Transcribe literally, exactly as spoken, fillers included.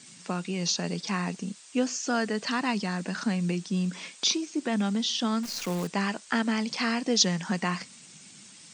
اتفاقی اشاره کردیم. یا ساده تر اگر بخوایم بگیم چیزی به نام شانس رو در عملکرد ژن‌ها دخیل